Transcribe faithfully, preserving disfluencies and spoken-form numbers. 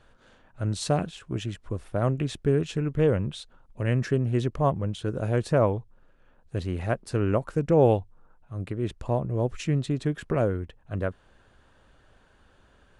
and such was his profoundly spiritual appearance on entering his apartments at the hotel that he had to lock the door and give his partner opportunity to explode and have